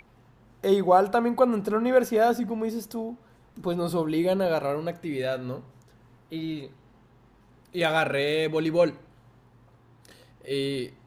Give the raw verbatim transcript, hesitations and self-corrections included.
E igual también cuando entré a la universidad, así como dices tú, pues nos obligan a agarrar una actividad, ¿no? Y, y agarré voleibol. Y